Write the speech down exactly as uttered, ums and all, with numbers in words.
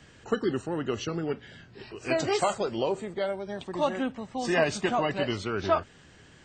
Quickly, before we go, show me what... So it's a chocolate loaf you've got over there for dessert? Quadruple four. See, I skipped right to dessert here.